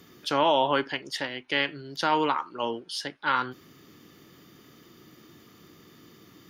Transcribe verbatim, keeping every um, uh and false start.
咗我去坪輋嘅五洲南路食晏